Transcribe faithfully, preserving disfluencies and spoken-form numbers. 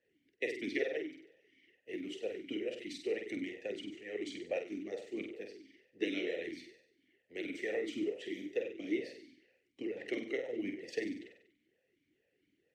estudiara y, e ilustrara las historias que hubieran sufrido los embates más fuertes de la Galicia. Me refiero al suroccidente del país, por el Cauca o Epicentro.